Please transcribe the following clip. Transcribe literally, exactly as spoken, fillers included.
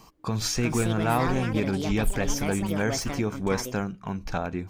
Consegue una laurea in biologia presso la University of Western Ontario.